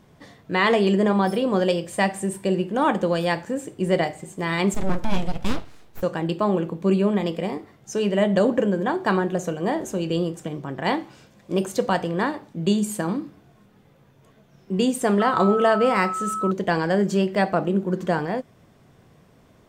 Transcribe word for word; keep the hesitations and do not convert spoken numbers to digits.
மேலே எழுதின மாதிரி முதல்ல எக்ஸ் ஆக்சிஸ்க்கு எழுதிக்கணும், அடுத்து ஒய் ஆக்சிஸ், இசட் ஆக்சிஸ். நான் ஆன்சர் மட்டும் எழுதிருக்கேன். ஸோ கண்டிப்பாக உங்களுக்கு புரியும்னு நினைக்கிறேன். ஸோ இதில் டவுட் இருந்ததுன்னா கமெண்ட்டில் சொல்லுங்கள். ஸோ இதையும் எக்ஸ்பிளைன் பண்ணுறேன். நெக்ஸ்ட்டு பார்த்தீங்கன்னா டிசம். டிசம்மில் அவங்களாவே ஆக்சிஸ் கொடுத்துட்டாங்க, அதாவது ஜே கேப் அப்படின்னு கொடுத்துட்டாங்க.